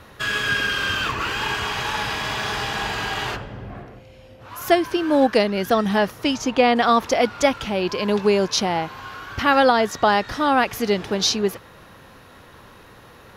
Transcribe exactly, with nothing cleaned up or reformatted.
Sophie Morgan is on her feet again after a decade in a wheelchair, paralysed by a car accident when she was